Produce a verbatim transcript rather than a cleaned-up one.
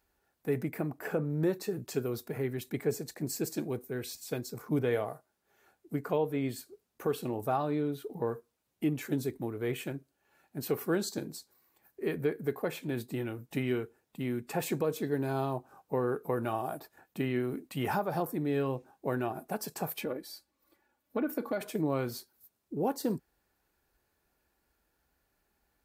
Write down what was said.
They become committed to those behaviors because it's consistent with their sense of who they are. We call these personal values or intrinsic motivation. And so, for instance, it, the, the question is, do you know, do you do you test your blood sugar now or or not? Do you do you have a healthy meal or not? That's a tough choice. What if the question was, what's important?